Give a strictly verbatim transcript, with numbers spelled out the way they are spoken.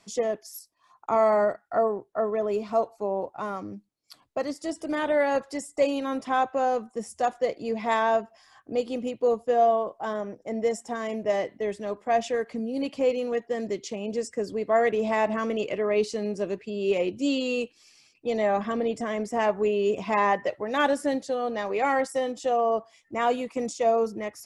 relationships are, are, are really helpful. Um, but it's just a matter of just staying on top of the stuff that you have, making people feel um, in this time that there's no pressure, communicating with them the changes, because we've already had how many iterations of a P E A D, you know, how many times have we had that we're not essential, now we are essential, now you can show next